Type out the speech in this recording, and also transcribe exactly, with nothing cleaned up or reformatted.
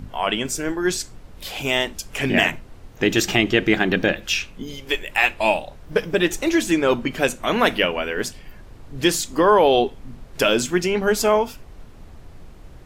audience members can't connect. Yeah. They just can't get behind a bitch. At all. But but it's interesting, though, because unlike Gale Weathers, this girl does redeem herself.